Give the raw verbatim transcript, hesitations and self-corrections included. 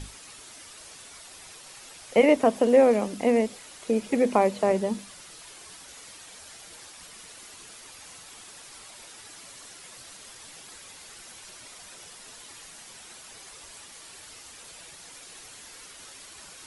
Evet, hatırlıyorum. Evet, keyifli bir parçaydı.